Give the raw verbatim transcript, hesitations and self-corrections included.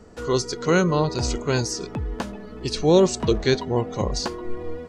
Cross the current amount as frequency. It's worth to get more cars.